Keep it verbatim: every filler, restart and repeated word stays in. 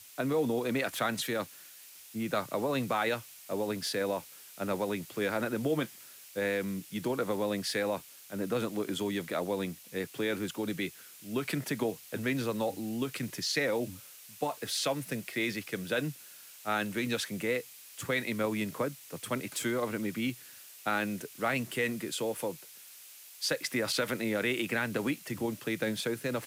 And we all know to make a transfer, you need a, a willing buyer, a willing seller and a willing player. And at the moment, um, you don't have a willing seller, and it doesn't look as though you've got a willing uh, player who's going to be looking to go. And Rangers are not looking to sell, but if something crazy comes in and Rangers can get twenty million quid or twenty-two, whatever it may be, and Ryan Kent gets offered sixty or seventy or eighty grand a week to go and play down Southend, of